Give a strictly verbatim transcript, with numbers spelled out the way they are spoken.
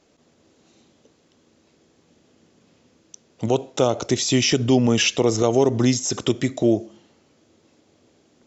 Вот так ты все еще думаешь, что разговор близится к тупику.